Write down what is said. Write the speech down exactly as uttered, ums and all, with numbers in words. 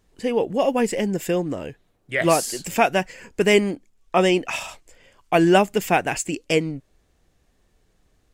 Tell you what, what a way to end the film, though. Yes. Like, the fact that... But then, I mean, I love the fact that's the end